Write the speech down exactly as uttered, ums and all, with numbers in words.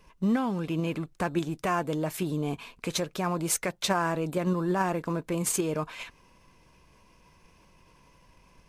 non l'ineluttabilità della fine che cerchiamo di scacciare, di annullare come pensiero,